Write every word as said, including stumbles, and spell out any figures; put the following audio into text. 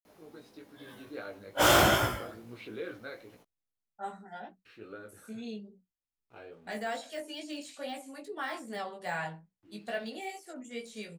com esse tipo de, de viagem, né? Que mochileiros, né? Que a gente... Uhum. Mochilando. Sim. Ai, eu... Mas eu acho que assim a gente conhece muito mais, né, o lugar. E para mim é esse o objetivo.